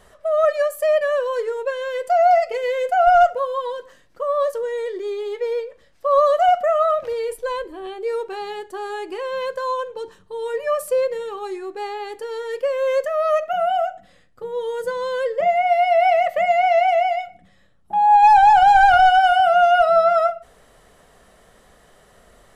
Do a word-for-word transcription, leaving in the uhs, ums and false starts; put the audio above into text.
All you sinner, oh, you better get on board, 'cause we're leaving for the promised land, and you better get on board. All you sinner, oh, you better get on board, 'cause I'm leaving. Oh!